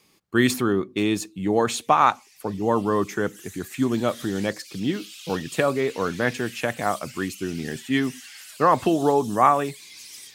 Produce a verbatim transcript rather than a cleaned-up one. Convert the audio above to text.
Breeze Through is your spot for your road trip. If you're fueling up for your next commute or your tailgate or adventure, check out a Breeze Through nearest you. They're on Pool Road in Raleigh.